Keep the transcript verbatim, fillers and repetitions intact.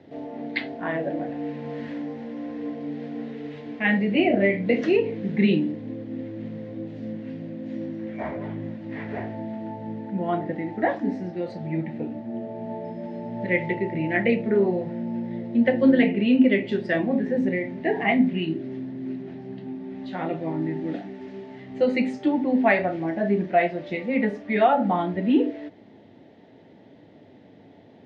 అదనమాట. అండ్ ఇది రెడ్కి గ్రీన్ బాగుంది కదా ఇది కూడా. This is also beautiful. రెడ్కి green అంటే ఇప్పుడు ఇంతకుముందు లైక్ గ్రీన్కి రెడ్ చూసాము. This is red and green. చాలా బాగుంది ఇది కూడా. So six two two five అనమాట దీని ప్రైస్ వచ్చేసి. It is pure bandhani